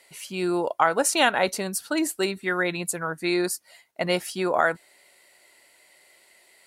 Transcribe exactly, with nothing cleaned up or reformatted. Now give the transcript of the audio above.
If you are listening on iTunes, please leave your ratings and reviews. And if you are